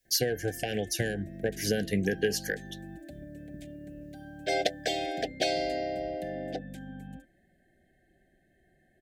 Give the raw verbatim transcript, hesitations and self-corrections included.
serve her final term representing the district.